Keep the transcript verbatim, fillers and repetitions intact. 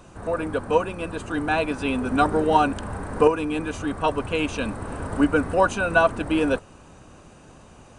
According to Boating Industry Magazine, the number one boating industry publication, we've been fortunate enough to be in the